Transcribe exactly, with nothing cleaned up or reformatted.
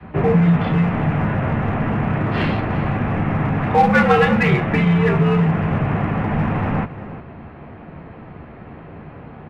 คบกันมาแล้วสี่ปีอะมึง